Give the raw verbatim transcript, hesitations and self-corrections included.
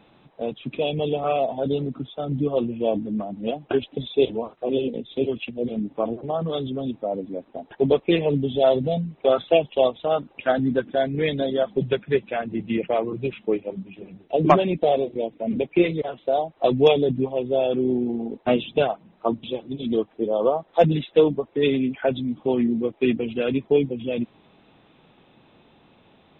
چونکە ئێمە لە هەرێمی کوردستان دوو هەڵبژاردنمان هەیە پێشتر سێ بووە سەرۆکی هەرێمی پەرلەمان و ئەنجومەنی پارێزگاکان و بەپێی هەڵبژاردن پارسال چوارسال کاندیدەکان نوێنە یاخود دەکرێت کاندیدی ڕاوردوش خۆی هەڵبژێن ئەنجومەنی پارێزگاکان بەپێی یاسا ئەبووە لە دوو هەزار و هەژدە هەڵبژاردنی لۆکراوە هەر لیستە و بەپێی حەجمی خۆی و بەپێی بەشداری خۆی بەشداری